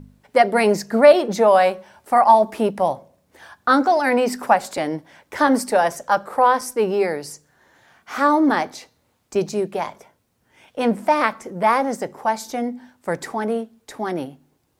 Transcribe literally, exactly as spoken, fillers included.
that brings great joy for all people. Uncle Ernie's question comes to us across the years. How much did you get? In fact, that is a question for twenty twenty.